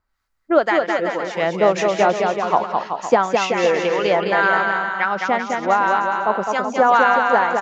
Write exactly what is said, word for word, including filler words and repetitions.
热带的水果全都是需要进口，像是榴莲呐、啊，然后山竹啊，包括香蕉啊，在